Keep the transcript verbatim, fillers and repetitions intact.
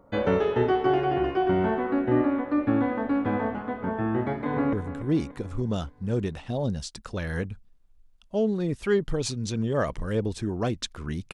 Greek, of whom a noted Hellenist declared, "Only three persons in Europe are able to write Greek,